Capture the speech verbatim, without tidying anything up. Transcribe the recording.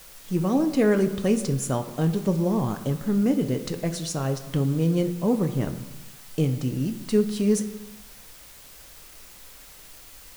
He voluntarily placed himself under the law and permitted it to exercise dominion over him. Indeed, to accuse